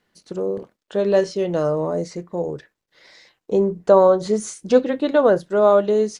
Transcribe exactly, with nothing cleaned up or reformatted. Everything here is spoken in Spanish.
registro relacionado a ese cobro. Entonces, yo creo que lo más probable es